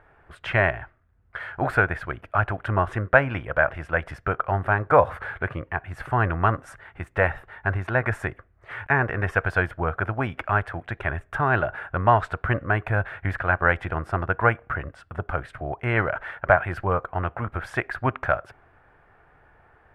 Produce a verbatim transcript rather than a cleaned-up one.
chair. Also this week, I talked to Martin Bailey about his latest book on Van Gogh, looking at his final months, his death and his legacy. And in this episode's Work of the Week, I talked to Kenneth Tyler, the master printmaker who's collaborated on some of the great prints of the post-war era, about his work on a group of six woodcuts.